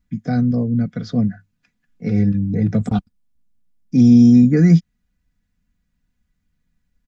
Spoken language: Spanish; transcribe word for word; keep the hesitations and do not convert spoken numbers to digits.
pitando a una persona, el, el papá. Y yo dije,